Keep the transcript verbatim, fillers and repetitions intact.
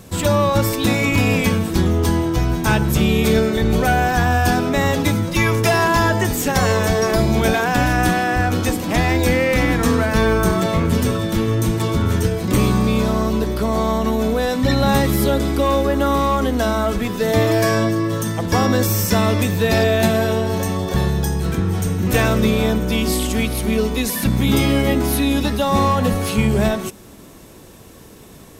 Short sleeve, I deal in rhyme, and if you've got the time, well, I'm just hanging around. Meet me on the corner when the lights are going on, and I'll be there. I promise I'll be there. Down the empty streets we'll disappear into the dawn if you have